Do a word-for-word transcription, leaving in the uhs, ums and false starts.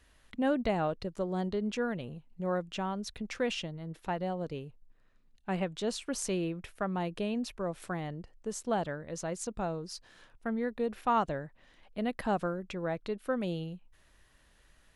No doubt of the London journey, nor of John's contrition and fidelity. I have just received from my Gainsborough friend this letter, as I suppose, from your good father, in a cover directed for me,